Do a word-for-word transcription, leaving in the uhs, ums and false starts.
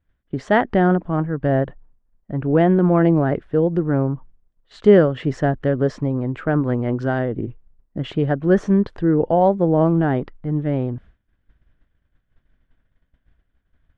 She sat down upon her bed, and when the morning light filled the room, still she sat there listening in trembling anxiety, as she had listened through all the long night in vain.